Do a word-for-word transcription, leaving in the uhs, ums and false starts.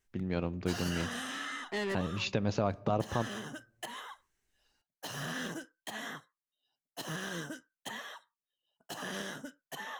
Bilmiyorum, duydun mu? Evet. Yani işte mesela bak Darpan